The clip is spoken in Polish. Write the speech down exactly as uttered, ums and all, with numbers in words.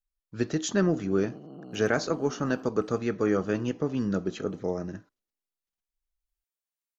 Wytyczne mówiły, że raz ogłoszone pogotowie bojowe nie powinno być odwołane